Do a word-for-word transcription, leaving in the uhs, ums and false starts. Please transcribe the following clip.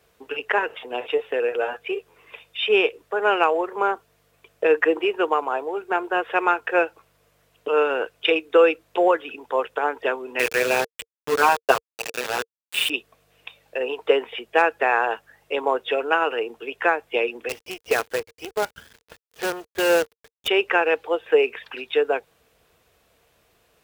implicați în aceste relații și până la urmă, gândindu-mă mai mult, mi-am dat seama că uh, cei doi poli importanți a unei relații, durata unei relații și uh, intensitatea emoțională, implicația, investiția afectivă, sunt uh, cei care pot să explice, dacă